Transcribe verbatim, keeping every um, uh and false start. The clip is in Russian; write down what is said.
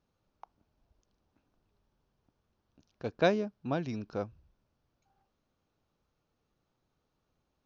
Какая малинка?